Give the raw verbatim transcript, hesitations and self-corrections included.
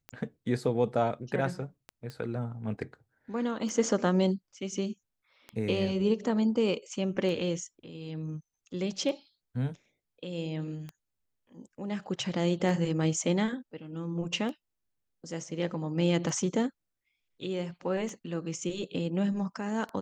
y eso bota claro. grasa, eso es la manteca. Bueno, es eso también, sí, sí. Eh, Eh, directamente siempre es em, leche, ¿Mm? em, unas cucharaditas de maicena, pero no mucha, o sea, sería como media tacita. Y después lo que sí, eh, nuez moscada o